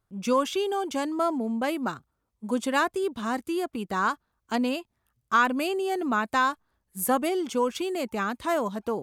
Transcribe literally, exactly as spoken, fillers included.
જોશીનો જન્મ મુંબઈમાં ગુજરાતી ભારતીય પિતા અને આર્મેનિયન માતા ઝબેલ જોશીને ત્યાં થયો હતો.